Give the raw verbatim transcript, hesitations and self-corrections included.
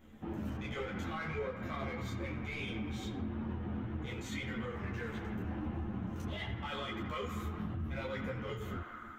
You go to Time Warp Comics and Games in Cedar Grove, New Jersey. Yeah. I like both, and I like them both for